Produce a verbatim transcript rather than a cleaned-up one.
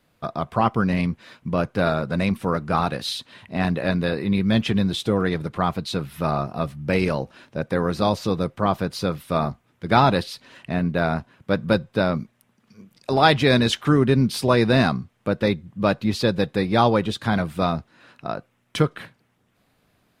a proper name, but uh, the name for a goddess. And and, the, and you mentioned in the story of the prophets of uh, of Baal that there was also the prophets of uh, the goddess. And uh, but but um, Elijah and his crew didn't slay them, but they but you said that the Yahweh just kind of uh, uh, took